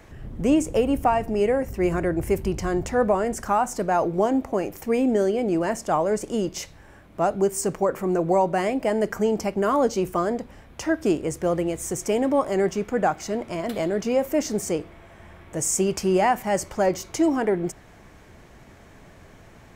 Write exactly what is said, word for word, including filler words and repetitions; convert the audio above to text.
These eighty-five meter, three hundred fifty ton turbines cost about one point three million U S dollars each. But with support from the World Bank and the Clean Technology Fund, Turkey is building its sustainable energy production and energy efficiency. The C T F has pledged two hundred